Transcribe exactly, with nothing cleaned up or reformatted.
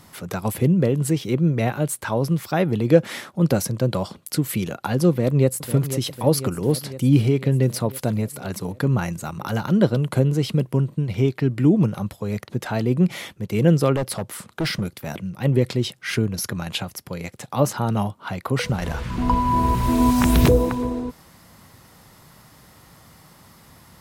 Daraufhin melden sich eben mehr als tausend Freiwillige und das sind dann doch zu viele. Also werden jetzt fünfzig ausgelost, die häkeln den Zopf dann jetzt also gemeinsam. Alle anderen können sich mit bunten Häkelblumen am Projekt beteiligen, mit denen soll der Zopf geschmückt werden. Ein wirklich schönes Gemeinschaftsprojekt. Aus Hanau, Heiko Schneider.